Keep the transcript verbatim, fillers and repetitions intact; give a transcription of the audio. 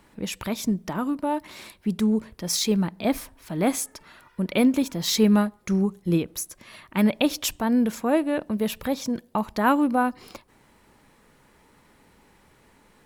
Wir sprechen darüber, wie du das Schema F verlässt und endlich das Schema Du lebst. Eine echt spannende Folge und wir sprechen auch darüber,